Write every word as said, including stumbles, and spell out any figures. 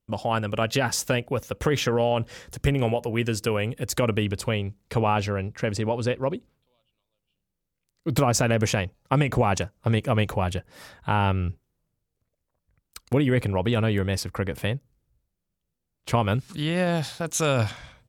behind them. But I just think with the pressure on, depending on what the weather's doing, it's got to be between Khawaja and Travis Head. What was that, Robbie? Did I say Labuschagne? I meant Khawaja. I meant I meant Khawaja. Um, what do you reckon, Robbie? I know you're a massive cricket fan. Chime in. Yeah, that's a